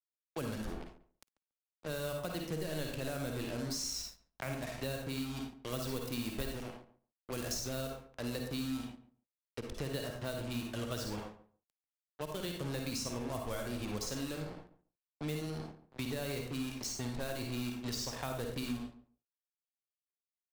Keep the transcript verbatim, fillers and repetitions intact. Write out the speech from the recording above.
والمندوب. قد ابتدأنا الكلام بالأمس عن أحداث غزوة بدر والأسباب التي ابتدأت هذه الغزوة وطريق النبي صلى الله عليه وسلم من بداية استنفاره للصحابة